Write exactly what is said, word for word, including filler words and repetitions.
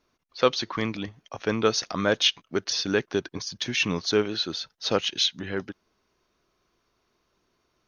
Subsequently, offenders are matched with selected institutional services such as rehabilitation.